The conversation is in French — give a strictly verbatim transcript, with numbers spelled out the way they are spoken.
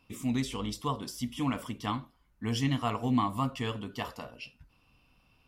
est fondé sur l'histoire de Scipion l'Africain, le général romain vainqueur de Carthage.